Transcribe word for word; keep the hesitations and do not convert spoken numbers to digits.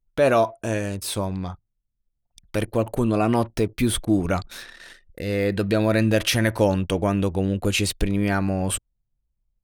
Però, eh, insomma, per qualcuno la notte è più scura e dobbiamo rendercene conto quando comunque ci esprimiamo